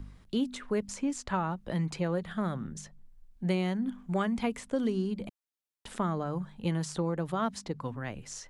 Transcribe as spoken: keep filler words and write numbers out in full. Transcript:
Each whips his top until it hums. Then one takes the lead and follow in a sort of obstacle race.